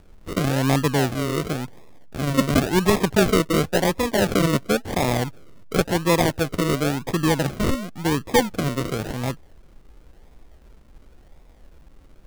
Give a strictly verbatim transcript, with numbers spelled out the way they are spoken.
you know, remember those years, and, and we just appreciate this. But I think also on the flip side, it's a good opportunity to be able to hear the kids' conversation. Like,